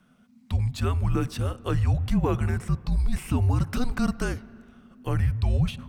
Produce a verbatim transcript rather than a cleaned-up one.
तुमच्या मुलाच्या अयोग्य वागण्याचं तुम्ही समर्थन करताय आणि दोष